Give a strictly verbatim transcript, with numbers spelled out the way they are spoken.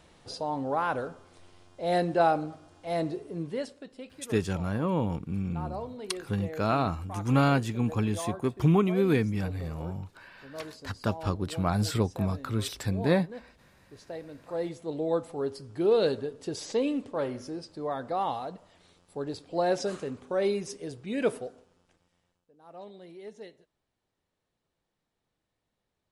시대잖아요. 음, 그러니까 누구나 지금 걸릴 수 있고요. 부모님이 왜 미안해요. 답답하고 좀 안쓰럽고 막 그러실 텐데